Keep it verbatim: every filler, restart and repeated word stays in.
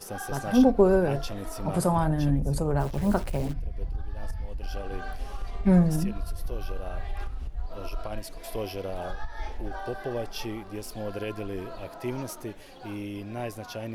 행복을 구성하는 요소라고 생각해. 음. županijskog stožera u Popovači gdje smo odredili aktivnosti i najznačajnije